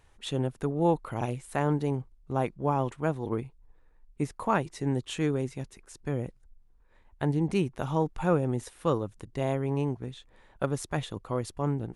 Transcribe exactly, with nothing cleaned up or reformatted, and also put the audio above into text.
of the war cry sounding like wild revelry is quite in the true Asiatic spirit, and indeed the whole poem is full of the daring English of a special correspondent.